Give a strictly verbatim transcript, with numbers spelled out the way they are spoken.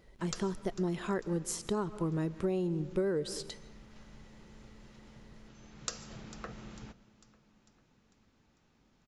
I thought that my heart would stop or my brain burst.